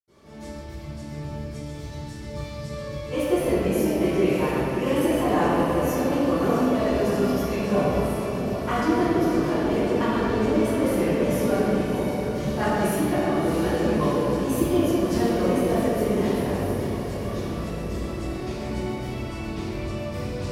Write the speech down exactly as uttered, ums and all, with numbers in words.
Este servicio te llega gracias a la aportación económica de nuestros suscriptores. Ayúdanos tú también a mantener este servicio activo. Participa como donativo y sigue escuchando estas enseñanzas.